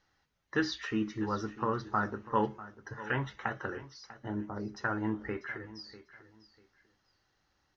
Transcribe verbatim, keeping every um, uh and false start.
This treaty was opposed by the Pope, the French Catholics, and by Italian patriots.